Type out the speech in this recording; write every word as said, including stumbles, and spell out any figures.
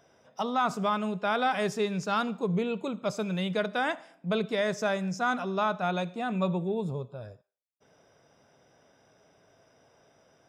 अल्लाह सुब्हानहू ताला ऐसे इंसान को बिल्कुल पसंद नहीं करता है, बल्कि ऐसा इंसान अल्लाह ताला के यहाँ मबगूज़ होता है।